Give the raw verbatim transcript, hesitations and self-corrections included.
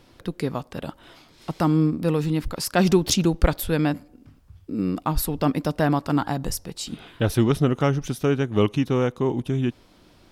tu Kiva teda. A tam vyloženě v ka- s každou třídou pracujeme a jsou tam i ta témata na e-bezpečí. Já si vůbec nedokážu představit, jak velký to je jako u těch dětí.